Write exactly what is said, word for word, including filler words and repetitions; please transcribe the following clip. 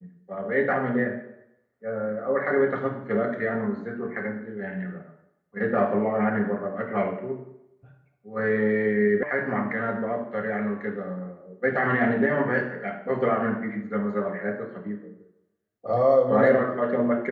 فبقيت اعمل ايه؟ آه، اول حاجه بقيت اخفف في الاكل يعني، والزيت والحاجات دي يعني بقى. بقيت اطلعه يعني بره الاكل على طول. وحاجات معجنات بقى اكتر يعني وكده. بقيت اعمل يعني دايما بقيت يعني بفضل اعمل بيتزا مثلا، الحاجات الخفيفه دي. اه، بما فايه رايك ما يلا